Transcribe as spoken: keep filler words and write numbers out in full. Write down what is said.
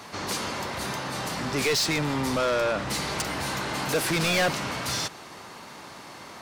diguéssim, eh, definia